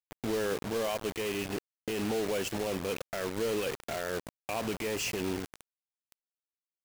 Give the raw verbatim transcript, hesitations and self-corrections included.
we're we're obligated in more ways than one, but our really our obligation